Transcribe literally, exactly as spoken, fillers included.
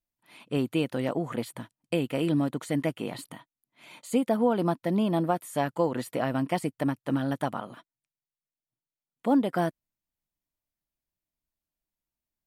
Ei tietoja uhrista, eikä ilmoituksen tekijästä. Siitä huolimatta Niinan vatsaa kouristi aivan käsittämättömällä tavalla. Bondekaat